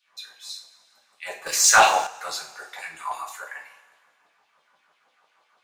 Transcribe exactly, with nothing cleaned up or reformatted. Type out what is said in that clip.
and the cell doesn't pretend to offer any.